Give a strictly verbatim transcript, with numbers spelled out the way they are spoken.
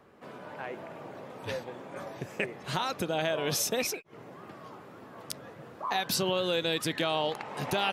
Eight, seven, six. Hard to know how to assess it. Absolutely needs a goal.